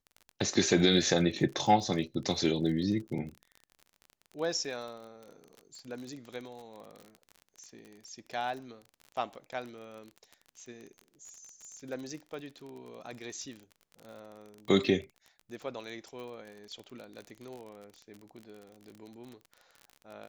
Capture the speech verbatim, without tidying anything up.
Est-ce que ça donne aussi un effet de transe en écoutant ce genre de musique ou... Ouais, c'est un, c'est de la musique vraiment, euh, c'est c'est calme, enfin pas calme, euh, c'est c'est de la musique pas du tout euh, agressive. Euh, Ok, des fois dans l'électro et surtout la, la techno, euh, c'est beaucoup de, de boom boom. Euh,